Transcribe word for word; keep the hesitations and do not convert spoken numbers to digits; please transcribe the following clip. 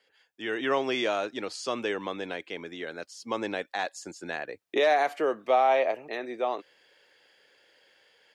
Your your only uh, you know Sunday or Monday night game of the year, and that's Monday night at Cincinnati. Yeah, after a bye, I don't Andy Dalton.